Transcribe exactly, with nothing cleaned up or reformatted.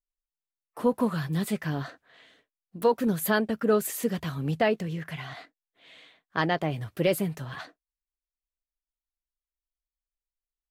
ココがなぜか僕のサンタクロース姿を見たいと言うから、あなたへのプレゼントは